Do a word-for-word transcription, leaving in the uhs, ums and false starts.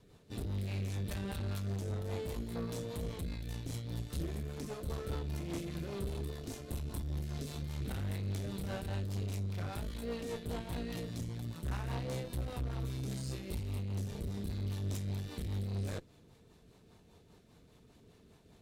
And down to the world below, like a magic carpet ride high above the sea.